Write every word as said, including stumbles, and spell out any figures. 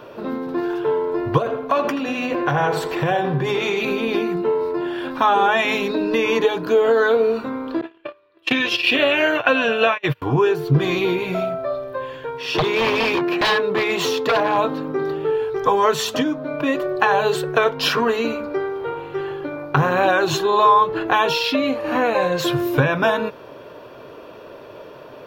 but ugly as can be. I need a girl to share a life with me. She can be stout or stupid as a tree, as long as she has feminine